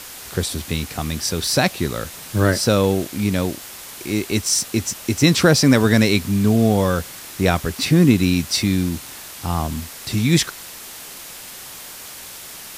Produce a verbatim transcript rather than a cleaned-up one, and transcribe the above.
Christmas becoming so secular. Right. So, you know, it, it's it's it's interesting that we're going to ignore the opportunity to um, to use